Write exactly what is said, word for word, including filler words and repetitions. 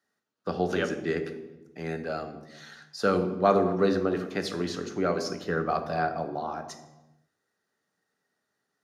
The whole thing's yep. a dick. And um, so while they're raising money for cancer research, we obviously care about that a lot.